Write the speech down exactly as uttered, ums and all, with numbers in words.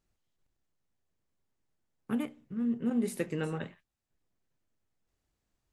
あれなん、なんでしたっけ、名前。